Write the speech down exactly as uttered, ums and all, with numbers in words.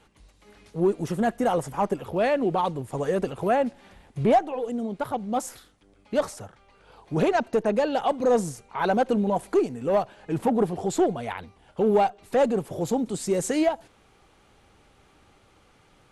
وشفناها كتير على صفحات الاخوان وبعض فضائيات الاخوان بيدعو ان منتخب مصر يخسر. وهنا بتتجلى ابرز علامات المنافقين اللي هو الفجر في الخصومه، يعني هو فاجر في خصومته السياسيه